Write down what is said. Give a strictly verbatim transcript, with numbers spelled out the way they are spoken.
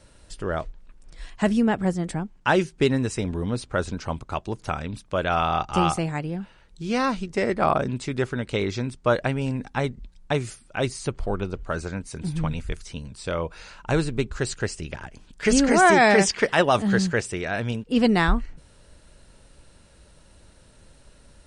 throughout. Have you met President Trump? I've been in the same room as President Trump a couple of times, but uh, did he uh, say hi to you? Yeah, he did uh, on two different occasions. But I mean, I I've I supported the president since mm-hmm. twenty fifteen, so I was a big Chris Christie guy. Chris you Christie, were. Chris, Chris I love Chris uh, Christie. I mean, even now.